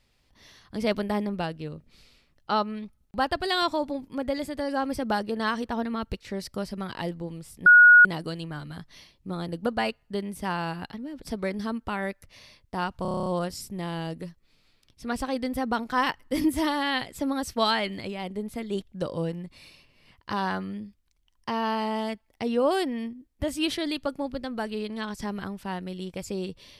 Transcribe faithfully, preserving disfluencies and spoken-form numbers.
Ang saya puntahan ng Baguio. Um, bata pa lang ako, madalas na talaga kami sa Baguio. Nakakita ko ng mga pictures ko sa mga albums na ginagawa ni Mama. Mga nagbabike dun sa, ano ba, sa Burnham Park. Tapos, nag, sumasakay dun sa bangka, dun sa, sa mga swan. Ayan, dun sa lake doon. Um, at, ayun. Tapos usually, pag pupunta ng Baguio, yun nga kasama ang family. Kasi,